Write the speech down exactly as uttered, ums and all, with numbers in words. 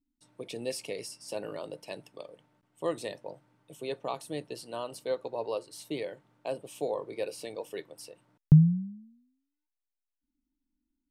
which in this case center around the tenth mode. For example, if we approximate this non-spherical bubble as a sphere, as before we get a single frequency.